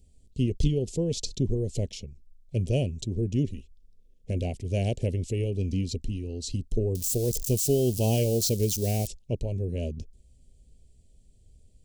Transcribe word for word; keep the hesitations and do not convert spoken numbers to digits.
He appealed first to her affection, and then to her duty, and after that, having failed in these appeals, he poured forth the full vials of his wrath upon her head.